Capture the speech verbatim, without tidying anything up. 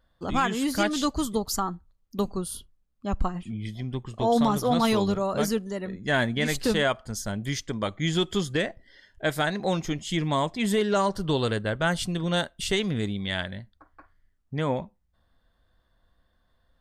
Pardon, yüz yirmi dokuz doksan dokuz yapar. yüz yirmi dokuz doksan olmaz, onay olur o. Bak, özür dilerim. Yani gene düştüm. Şey yaptın sen. Düştün bak. yüz otuz de efendim on üç on üç yirmi altı yüz elli altı dolar eder. Ben şimdi buna şey mi vereyim yani? Ne o?